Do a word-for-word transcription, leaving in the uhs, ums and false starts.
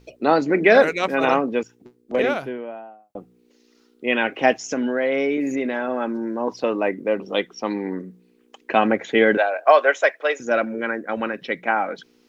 No, it's been good. Enough, you know, uh, just waiting yeah. to, uh, you know, catch some rays. You know, I'm also like, there's like some comics here that, oh, there's like places that I'm gonna, I want to check out.